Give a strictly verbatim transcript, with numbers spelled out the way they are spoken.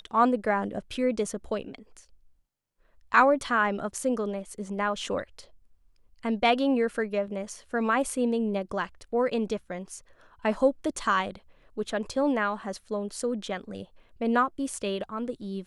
on the ground of pure disappointment. Our time of singleness is now short. And begging your forgiveness for my seeming neglect or indifference, I hope the tide, which until now has flown so gently, may not be stayed on the eve